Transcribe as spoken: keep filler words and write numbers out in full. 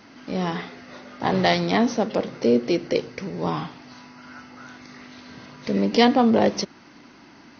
Ya, tandanya seperti titik dua. Demikian pembelajaran.